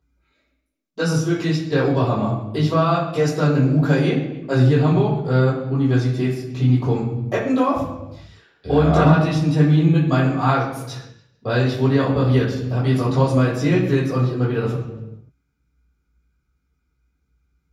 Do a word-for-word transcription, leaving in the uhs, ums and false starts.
Das ist wirklich der Oberhammer. Ich war gestern im U K E, also hier in Hamburg, äh, Universitätsklinikum Eppendorf. Ja. Und da hatte ich einen Termin mit meinem Arzt, weil ich wurde ja operiert. Da habe ich jetzt auch tausendmal erzählt, will jetzt auch nicht immer wieder davon